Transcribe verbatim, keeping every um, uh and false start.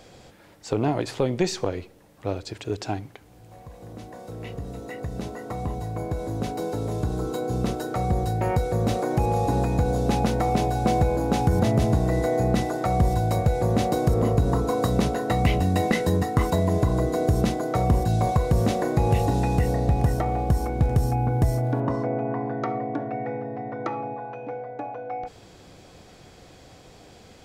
So now it's flowing this way relative to the tank.